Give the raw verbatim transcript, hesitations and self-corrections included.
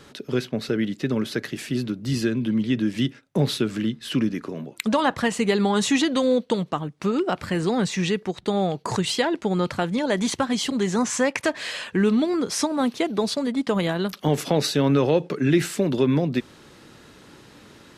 Responsabilité dans le sacrifice de dizaines de milliers de vies ensevelies sous les décombres. Dans la presse également, un sujet dont on parle peu à présent, un sujet pourtant crucial pour notre avenir, la disparition des insectes. Le Monde s'en inquiète dans son éditorial. En France et en Europe, l'effondrement des